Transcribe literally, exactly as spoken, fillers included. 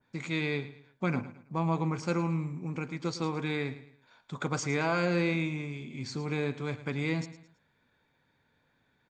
Así que, bueno, vamos a conversar un, un ratito sobre tus capacidades y, y sobre tu experiencia